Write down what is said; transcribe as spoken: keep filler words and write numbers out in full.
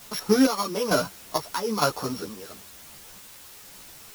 höherer Menge auf einmal konsumieren.